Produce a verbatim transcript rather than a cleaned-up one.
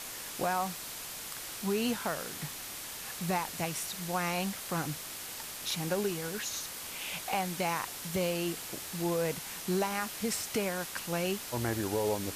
Well, we heard that they swang from chandeliers and that they would laugh hysterically. Or maybe roll on the